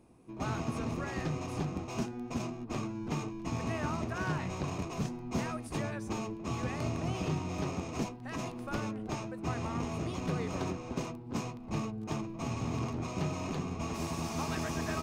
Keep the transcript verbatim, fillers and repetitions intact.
Lots of friends. But they all died. Now it's just you and me. Having fun with my mom's meat cleaver. I'll never forget